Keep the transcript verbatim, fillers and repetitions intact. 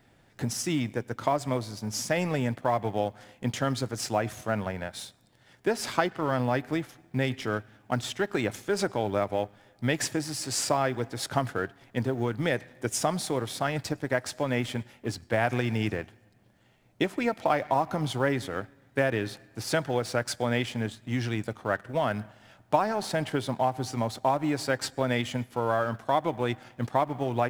concede that the cosmos is insanely improbable in terms of its life friendliness. This hyper-unlikely nature, on strictly a physical level, makes physicists sigh with discomfort and to admit that some sort of scientific explanation is badly needed. If we apply Occam's razor, that is, the simplest explanation is usually the correct one, biocentrism offers the most obvious explanation for our improbably improbable life